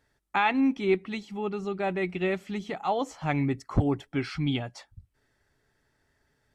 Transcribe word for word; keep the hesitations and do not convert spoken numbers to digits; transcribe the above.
Angeblich wurde sogar der gräfliche Aushang mit Kot beschmiert.